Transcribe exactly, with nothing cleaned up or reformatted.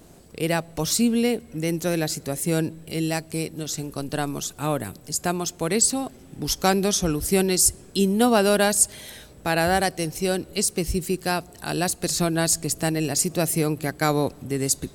era posible dentro de la situación en la que nos encontramos ahora. Estamos por eso buscando soluciones innovadoras para dar atención específica a las personas que están en la situación que acabo de,